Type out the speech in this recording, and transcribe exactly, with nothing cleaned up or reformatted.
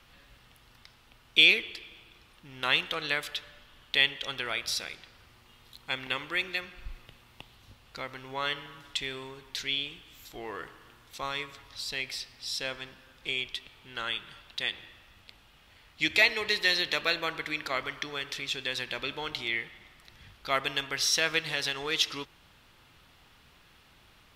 eighth, ninth on left, tenth on the right side. I'm numbering them. Carbon one, two, three, four, five, six, seven, eight, nine, ten. You can notice there's a double bond between carbon two and three, so there's a double bond here. Carbon number seven has an OH group.